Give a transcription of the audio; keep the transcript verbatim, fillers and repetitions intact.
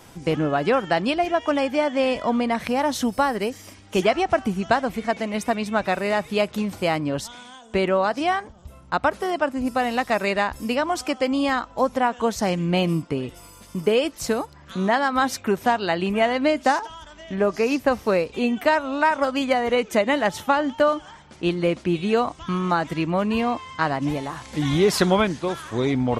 de Nueva York. Daniela iba con la idea de homenajear a su padre, que ya había participado, fíjate, en esta misma carrera hacía quince años. Pero Adrián, aparte de participar en la carrera, digamos que tenía otra cosa en mente. De hecho, nada más cruzar la línea de meta, lo que hizo fue hincar la rodilla derecha en el asfalto y le pidió matrimonio a Daniela. Y ese momento fue inmortal.